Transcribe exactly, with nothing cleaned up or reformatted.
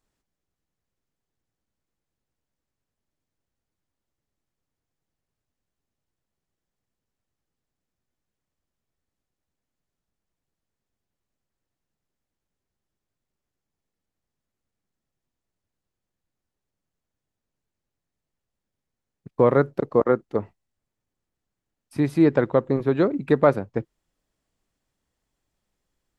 Correcto, correcto. Sí, sí, tal cual pienso yo. ¿Y qué pasa? Te-